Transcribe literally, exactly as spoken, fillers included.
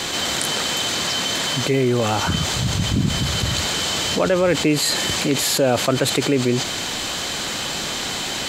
There you are. Whatever it is, it's uh, fantastically built.